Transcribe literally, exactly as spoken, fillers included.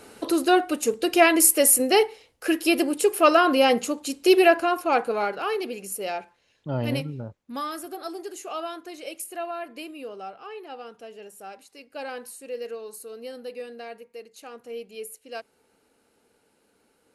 otuz dört buçuktu. Kendi sitesinde kırk yedi buçuk falandı. Yani çok ciddi bir rakam farkı vardı. Aynı bilgisayar. Aynen Hani öyle. mağazadan alınca da şu avantajı ekstra var demiyorlar. Aynı avantajlara sahip. İşte garanti süreleri olsun, yanında gönderdikleri çanta hediyesi filan.